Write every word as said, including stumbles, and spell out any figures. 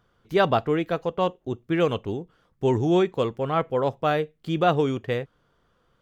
এতিয়া বাতৰি কাকতত উৎপীড়নতো পঢ়ুৱৈ কল্পনাৰ পৰশ পাই কি বা হৈ উঠে